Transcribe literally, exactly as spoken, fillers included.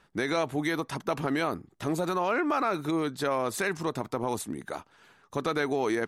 내가 보기에도 답답하면 당사자는 얼마나 그 저 셀프로 답답하겠습니까? 걷다 대고 예